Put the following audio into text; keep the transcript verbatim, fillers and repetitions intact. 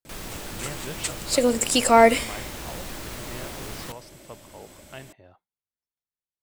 Let's take a look at the key card. Ressourcenverbrauch einher.